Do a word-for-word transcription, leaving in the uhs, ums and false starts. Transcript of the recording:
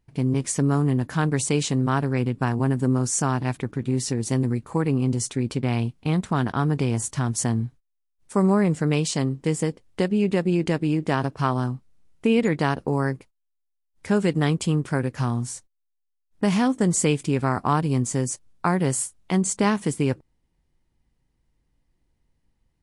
and Nick Simone in a conversation moderated by one of the most sought-after producers in the recording industry today, Antoine Amadeus Thompson. For more information, visit w w w dot apollo theater dot org. COVID nineteen protocols. The health and safety of our audiences, artists, and staff is the